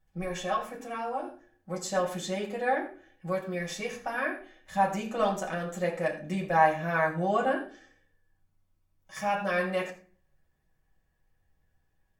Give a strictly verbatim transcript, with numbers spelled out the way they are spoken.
meer zelfvertrouwen, wordt zelfverzekerder, wordt meer zichtbaar, gaat die klanten aantrekken die bij haar horen, gaat naar nek